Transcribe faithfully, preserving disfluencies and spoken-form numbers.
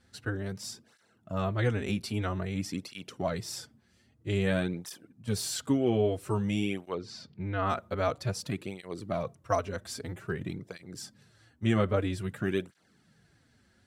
experience. Um, I got an eighteen on my A C T twice, and just school for me was not about test taking. It was about projects and creating things. Me and my buddies, we created